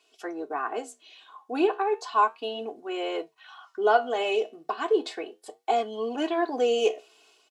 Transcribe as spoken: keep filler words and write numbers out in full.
for you guys. We are talking with Lovely Body Treats, and literally